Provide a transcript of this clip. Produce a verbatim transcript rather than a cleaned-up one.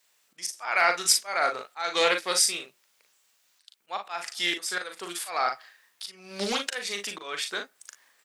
Disparado, disparado. Agora, tipo assim, uma parte que você já deve ter ouvido falar, que muita gente gosta,